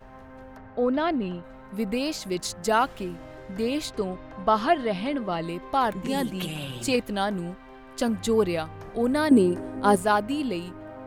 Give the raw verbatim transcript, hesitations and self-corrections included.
ਉਨ੍ਹਾਂ ਨੇ ਵਿਦੇਸ਼ ਵਿੱਚ ਜਾ ਕੇ ਦੇਸ਼ ਤੋਂ ਬਾਹਰ ਰਹਿਣ ਵਾਲੇ ਭਾਰਤੀਆਂ ਦੀ ਚੇਤਨਾ ਨੂੰ ਝੰਜੋੜਿਆ। ਉਨ੍ਹਾਂ ਨੇ ਆਜ਼ਾਦੀ ਲਈ